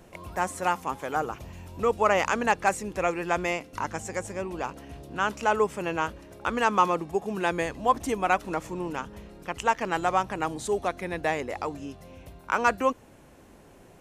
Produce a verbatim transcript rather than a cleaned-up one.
ta sira fanfɛla la n'o bɔra yen an bɛna Kasim Tarawele lamɛn a ka sɛgɛsɛgɛliw la n'an tilal'o fana na an bɛna Mamadu Bokum lamɛn Mopti mara kunnafoniw na ka tila ka na laban ka na musow ka kɛnɛ dayɛlɛ aw ye an ka don